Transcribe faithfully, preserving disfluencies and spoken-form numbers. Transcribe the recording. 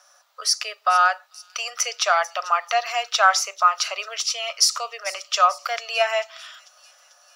उसके बाद तीन से चार टमाटर है, चार से पाँच हरी मिर्चें हैं, इसको भी मैंने चॉप कर लिया है।